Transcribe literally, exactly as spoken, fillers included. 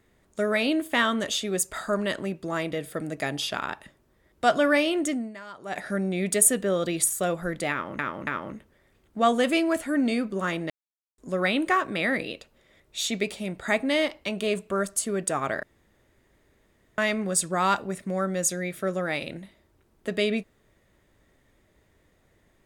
Lorraine found that she was permanently blinded from the gunshot. But Lorraine did not let her new disability slow her down. down, down. While living with her new blindness, Lorraine got married. She became pregnant and gave birth to a daughter. Time was wrought with more misery for Lorraine. The baby